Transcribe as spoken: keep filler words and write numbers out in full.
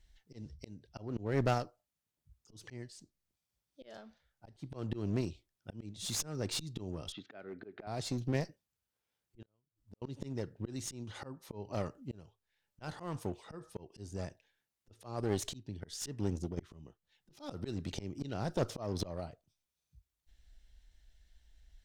And and I wouldn't worry about those parents. Yeah. I'd keep on doing me. I mean, she sounds like she's doing well. She's got her good guy she's met. You know, the only thing that really seems hurtful, or, you know, not harmful, hurtful, is that the father is keeping her siblings away from her. The father really became, you know, I thought the father was all right.